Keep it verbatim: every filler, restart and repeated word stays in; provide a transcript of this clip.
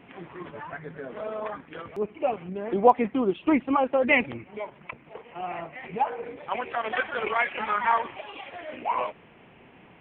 What's up, man? We walking through the street. Somebody start dancing. Uh, yeah. I want y'all to lift to the right from my house.